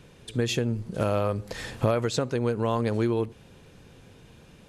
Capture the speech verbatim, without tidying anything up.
mission. Um, however, something went wrong, and we will